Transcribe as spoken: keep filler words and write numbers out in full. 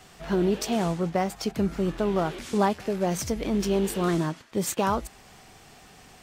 ponytail were best to complete the look. Like the rest of Indians' lineup, the Scouts